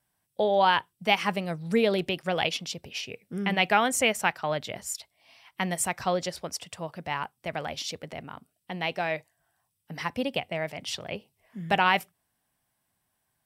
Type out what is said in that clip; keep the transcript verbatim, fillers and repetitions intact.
or they're having a really big relationship issue mm. and they go and see a psychologist and the psychologist wants to talk about their relationship with their mum and they go, I'm happy to get there eventually, mm. but I've